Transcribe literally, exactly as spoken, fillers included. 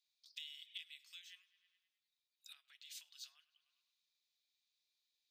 The ambient occlusion uh, by default is on.